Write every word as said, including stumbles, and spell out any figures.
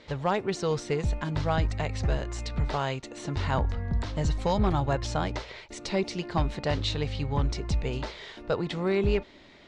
the right resources and right experts to provide some help. There's a form on our website. It's totally confidential if you want it to be, but we'd really